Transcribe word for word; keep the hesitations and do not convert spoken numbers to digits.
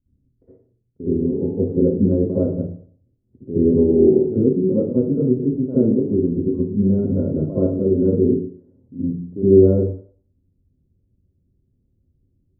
pero, o, o gelatina de pata. Pero, pero sí, básicamente es un caldo pues, donde se cocina la, la pata de la res y queda